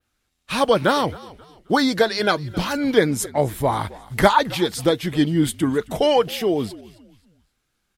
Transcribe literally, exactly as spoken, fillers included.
How about now, where you got an abundance of uh, gadgets that you can use to record shows?